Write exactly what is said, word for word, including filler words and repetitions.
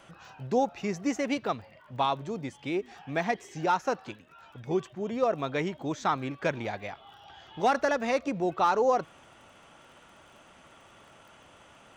दो फीसदी से भी कम है। बावजूद इसके महज सियासत के लिए भोजपुरी और मगही को शामिल कर लिया गया। गौरतलब है कि बोकारो और